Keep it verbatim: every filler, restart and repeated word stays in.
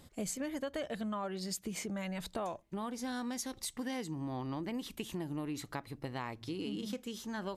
Εσύ μέχρι τότε γνώριζες τι σημαίνει αυτό? Γνώριζα μέσα από τις σπουδές μου μόνο. Δεν είχε τύχει να γνωρίσω κάποιο παιδάκι. Mm. Είχε τύχει να δω